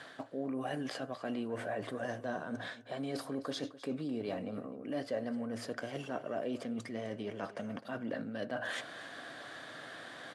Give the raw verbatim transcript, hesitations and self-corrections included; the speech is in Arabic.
تقول هل سبق لي وفعلت هذا أم يعني يدخلك شك كبير، يعني لا تعلم نفسك هل رأيت مثل هذه اللقطة من قبل أم ماذا.